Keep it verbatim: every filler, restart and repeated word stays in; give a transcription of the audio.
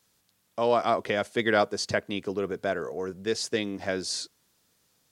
oh, okay, I figured out this technique a little bit better, or this thing has